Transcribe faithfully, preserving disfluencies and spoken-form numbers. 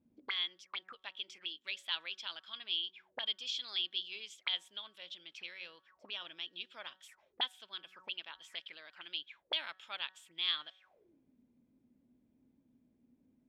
and, and put back into the resale retail economy, but additionally be used as non-virgin material to be able to make new products. That's the wonderful thing about the circular economy. There are products now that